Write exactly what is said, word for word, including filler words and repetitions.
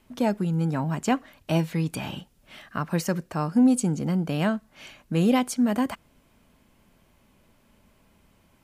함께하고 있는 영화죠. Everyday. 아, 벌써부터 흥미진진한데요. 매일 아침마다 다